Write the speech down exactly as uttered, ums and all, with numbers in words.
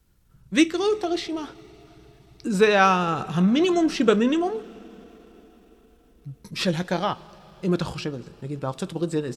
ויקראו את הרשימה. זה המינימום שבמינימום של הכרה, אם אתה חושב על זה. נגיד, בארצות הברית זה